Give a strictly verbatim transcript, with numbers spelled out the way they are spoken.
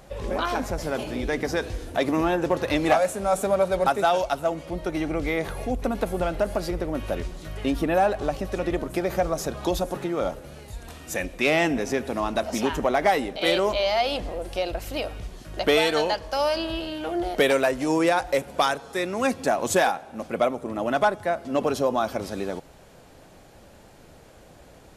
Ah, se hace la pequeñita, hay que hacer, hay que promover el deporte. Eh, mira, a veces no hacemos los deportistas. Has dado, has dado un punto que yo creo que es justamente fundamental para el siguiente comentario. En general, la gente no tiene por qué dejar de hacer cosas porque llueva. Se entiende, ¿cierto? No va a andar pilucho o sea, por la calle, pero... Es eh, ahí, porque el resfrío. Después pero, van a andar todo el lunes. Pero la lluvia es parte nuestra. O sea, nos preparamos con una buena parca, no por eso vamos a dejar de salir a